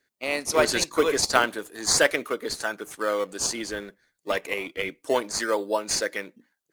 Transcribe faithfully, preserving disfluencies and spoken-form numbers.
And so it was I think his quickest time to his second quickest time to throw of the season, like a a point zero one second